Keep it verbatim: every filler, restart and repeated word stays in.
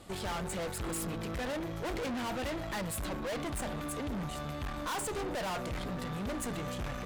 Jahn selbst Kosmetikerin und Inhaberin eines Top-Rated-Salons in München. Außerdem berate ich Unternehmen zu den Themen